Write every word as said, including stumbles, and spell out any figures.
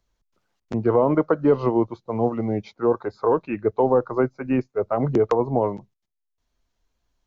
Нидерланды поддерживают установленные «четверкой» сроки и готовы оказать содействие там, где это возможно.